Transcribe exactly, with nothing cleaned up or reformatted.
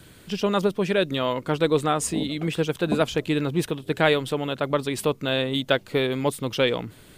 Życzą nas bezpośrednio, każdego z nas i myślę, że wtedy zawsze, kiedy nas blisko dotykają, są one tak bardzo istotne i tak mocno grzeją.